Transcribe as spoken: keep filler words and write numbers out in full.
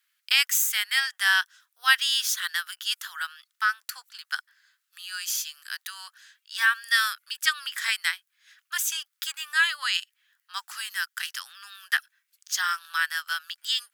X ꯆꯦꯅꯦꯜꯗ ꯋꯥꯔꯤ ꯁꯥꯅꯕꯒꯤ ꯊꯧꯔꯝ ꯄꯥꯡꯊꯣꯛꯂꯤꯕ ꯃꯤꯑꯣꯏꯁꯤꯡ ꯑꯗꯨ ꯌꯥꯝꯅ ꯃꯤꯆꯪ ꯃꯤꯈꯥꯏ ꯅꯥꯏ꯫ ꯃꯁꯤ ꯀꯤꯅꯤꯡꯉꯥꯏ ꯑꯣꯏ꯫ ꯃꯈꯣꯏꯅ ꯀꯩꯗꯧꯅꯨꯡꯗ ꯆꯥꯡ ꯃꯥꯟꯅꯕ ꯃꯤꯠꯌꯦꯡ